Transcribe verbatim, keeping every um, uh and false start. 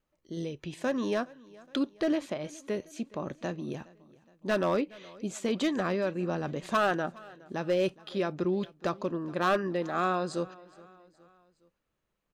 L'Epifania tutte le feste si porta via. Da noi il sei gennaio arriva la Befana, la vecchia brutta con un grande naso